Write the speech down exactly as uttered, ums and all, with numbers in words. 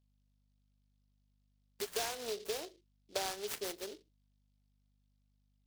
Güzel miydi? Beğenmiş miydin?